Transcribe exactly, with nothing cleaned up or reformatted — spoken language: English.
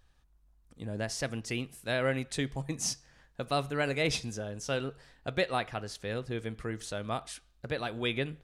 you know, they're seventeenth. They're only two points above the relegation zone. So a bit like Huddersfield, who have improved so much. A bit like Wigan,